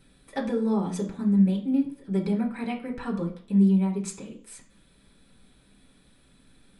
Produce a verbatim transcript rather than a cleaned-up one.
of the laws upon the maintenance of the democratic republic in the United States.